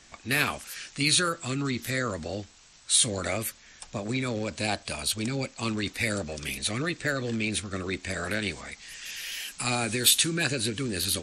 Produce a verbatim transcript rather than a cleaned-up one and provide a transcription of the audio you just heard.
Now, these are unrepairable, sort of, but we know what that does. We know what unrepairable means. Unrepairable means we're going to repair it anyway. Uh, there's two methods of doing this. There's